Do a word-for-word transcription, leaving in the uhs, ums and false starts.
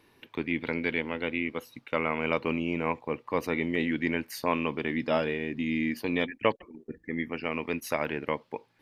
Cerco di prendere magari pasticche alla melatonina o qualcosa che mi aiuti nel sonno per evitare di sognare troppo perché mi facevano pensare troppo.